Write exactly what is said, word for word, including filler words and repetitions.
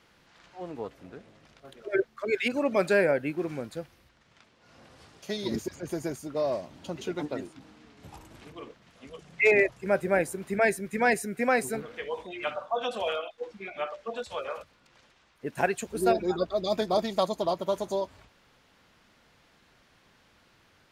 오는 것 같은데? 거기 리그룹 먼저 해요. 리그룹 먼저. 케이에스에스에스가 천칠백 달이. 예, 디마 디마 있음. 디마 있음. 디마 있음. 디마 있음. 워킹 약간 터져서 와요. 워킹 약간 터져서 와요. 예, 다리 초크 싸움. 나한테 나한테 다 썼어. 나한테 다 썼어.